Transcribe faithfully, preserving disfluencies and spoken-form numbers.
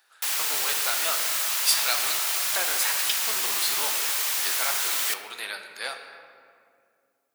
성공을 했다면 이 사람은 또 다른 사기꾼 노릇으로 이제 사람들 위에 오르내렸는데요.